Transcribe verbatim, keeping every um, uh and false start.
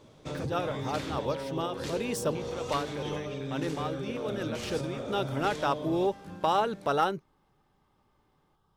એક હજાર અઢારના વર્ષમાં ફરી સમુદ્ર પાર કર્યો અને માલદીવ અને લક્ષદ્વીપના ઘણા ટાપુઓ પાલ પલાન